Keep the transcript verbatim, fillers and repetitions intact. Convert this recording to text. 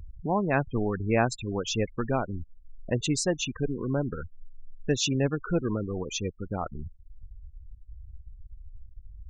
Long afterward he asked her what she had forgotten, and she said she couldn't remember, that she never could remember what she had forgotten.